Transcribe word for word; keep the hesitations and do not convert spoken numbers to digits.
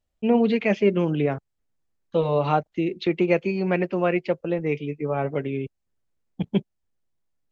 तुमने मुझे कैसे ढूंढ लिया? तो हाथी चींटी कहती कि मैंने तुम्हारी चप्पलें देख ली थी बाहर पड़ी हुई।